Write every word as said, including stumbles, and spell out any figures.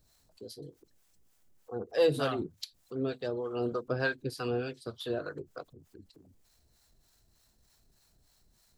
कैसे? ए सॉरी, हाँ। तो मैं क्या बोल रहा हूँ, दोपहर के समय में सबसे ज्यादा दिक्कत होती थी।